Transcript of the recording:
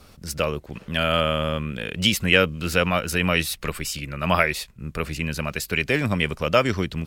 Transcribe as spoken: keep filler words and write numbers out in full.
здалеку. Дійсно, я займаюся професійно, намагаюся професійно займатися сторітелінгом, я викладав його, і тому